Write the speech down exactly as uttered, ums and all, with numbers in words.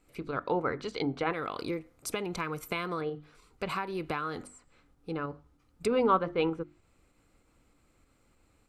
people are over, just in general. You're spending time with family, but how do you balance, you know, doing all the things